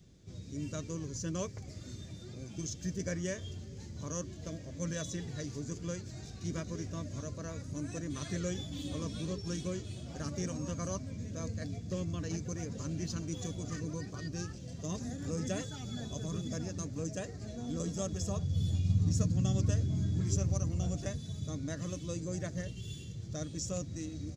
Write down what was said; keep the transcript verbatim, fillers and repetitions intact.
ইমদাদুল হুছেইনক দুষ্কৃতিকাৰীয়ে ঘৰত তেওঁ অকলে আছিল সেই সুযোগ লৈ কিবা কৰি তেওঁক ঘৰৰ পৰা ফোন কৰি মাতি লৈ অলপ দূৰত লৈ গৈ ৰাতিৰ অন্ধকাৰত তেওঁক একদম মানে ই কৰি বান্ধি চান্ধি চকু চকু মুখ বান্ধি তেওঁক লৈ যায় অপহৰণকাৰীয়ে তেওঁক লৈ যায় লৈ যোৱাৰ পিছত পিছত শুনামতে পুলিচৰ পৰা শুনামতে তেওঁক মেঘালয়ত লৈ গৈ ৰাখে তাৰপিছত